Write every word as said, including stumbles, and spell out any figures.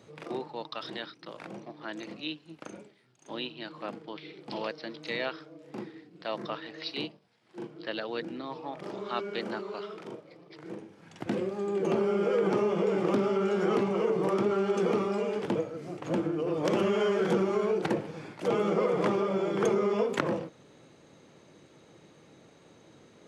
Ujo kajniakto ojanek iji oiji ajuapol owatsanchayaj taokajexli talawet nojo ojapen ajuaj.